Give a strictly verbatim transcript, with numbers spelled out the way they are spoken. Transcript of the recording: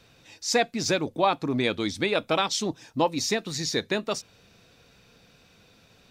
C E P zero quatro seis dois seis, novecentos e setenta